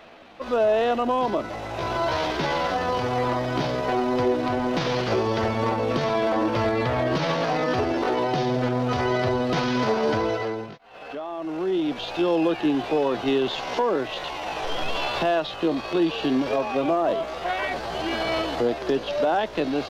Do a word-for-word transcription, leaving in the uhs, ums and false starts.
In a moment. John Reeves still looking for his first pass completion of the night. Quick pitch back, and this